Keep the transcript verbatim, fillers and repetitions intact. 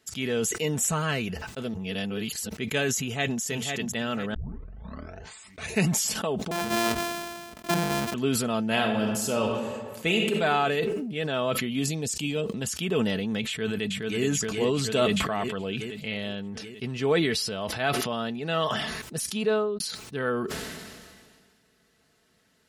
mosquitoes inside of them because he hadn't cinched it down around. And so, we're losing on that one. So, think about it. You know, if you're using mosquito mosquito netting, make sure that it sure that is closed up properly and enjoy yourself. Have fun. You know, mosquitoes, they're